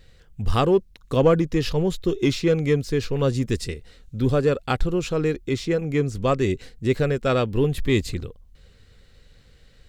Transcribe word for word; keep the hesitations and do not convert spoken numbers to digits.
ভারত কবাডিতে সমস্ত এশিয়ান গেমসে সোনা জিতেছে, দুহাজার আঠারো সালের এশিয়ান গেমস বাদে যেখানে তারা ব্রোঞ্জ পেয়েছিল।